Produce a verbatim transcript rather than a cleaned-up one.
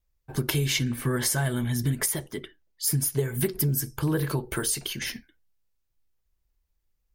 application for asylum has been accepted since they are victims of political persecution.